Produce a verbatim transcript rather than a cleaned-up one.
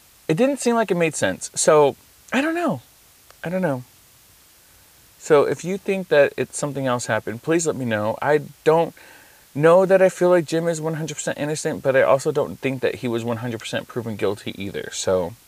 it didn't seem like it made sense. So I don't know. I don't know. So if you think that it's something else happened, please let me know. I don't know that I feel like Jim is one hundred percent innocent, but I also don't think that he was one hundred percent proven guilty either. So